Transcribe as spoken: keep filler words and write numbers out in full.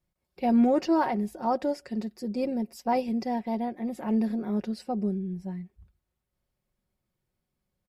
Der Motor eines Autos könnte zudem mit zwei Hinterrädern eines anderen Autos verbunden sein.